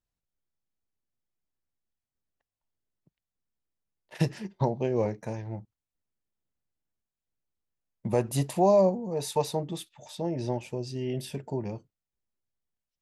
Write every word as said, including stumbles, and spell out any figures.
En vrai, ouais, carrément. Bah, dis-toi, ouais, soixante-douze pour cent, ils ont choisi une seule couleur.